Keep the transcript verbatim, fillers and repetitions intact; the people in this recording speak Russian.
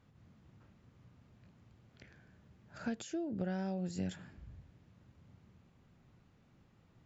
хочу браузер